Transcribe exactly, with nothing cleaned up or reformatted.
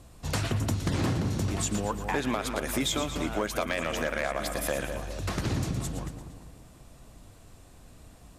Es más preciso y cuesta menos de reabastecer.